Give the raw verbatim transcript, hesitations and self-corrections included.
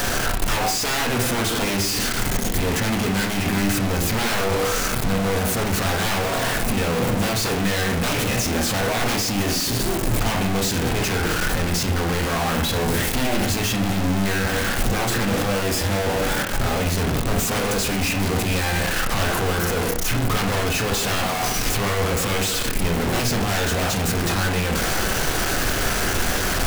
outside of first base, you know, trying to get ninety degrees from the throw, no more than forty-five out, you know, I'm sitting there, and I can't see that. So all I see is probably most of the pitcher, and they see her wave her arm. So getting in position, being near, those kind of plays help. Uh, like you said, on front, that's what you should be looking at. Hardcore, the ground ball, the shortstop, throw at first. You know, the nice umpire is watching for the timing of